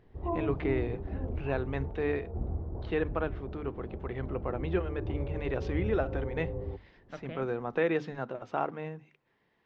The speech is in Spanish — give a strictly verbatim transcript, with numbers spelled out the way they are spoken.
en lo que realmente quieren para el futuro, porque por ejemplo, para mí yo me metí en ingeniería civil y la terminé, sin Ok. perder materias, sin atrasarme.